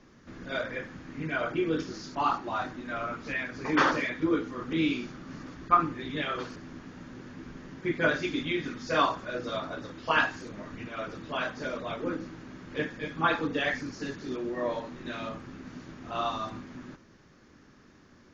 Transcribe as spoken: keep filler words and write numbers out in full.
uh, if, you know, he was the spotlight, you know what I'm saying? So he was saying, do it for me, come to, you know, because he could use himself as a as a platform, you know, as a plateau. Like, what if, if Michael Jackson said to the world, you know, um,